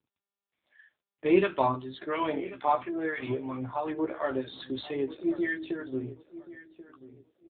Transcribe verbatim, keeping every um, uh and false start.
Beta Bond is growing in popularity among Hollywood artists who say it's easier to read.